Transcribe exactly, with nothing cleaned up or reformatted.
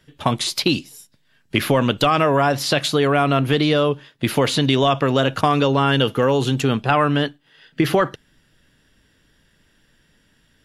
Punk's teeth. Before Madonna writhed sexually around on video, before Cyndi Lauper led a conga line of girls into empowerment, before